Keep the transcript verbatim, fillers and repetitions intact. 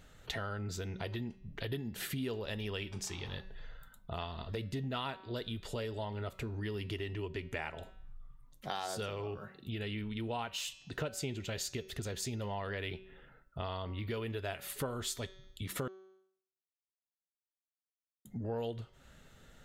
turns, and I didn't I didn't feel any latency in it. Uh, they did not let you play long enough to really get into a big battle. Ah, so you know you you watch the cutscenes, which I skipped because I've seen them already. Um, you go into that first like you first world,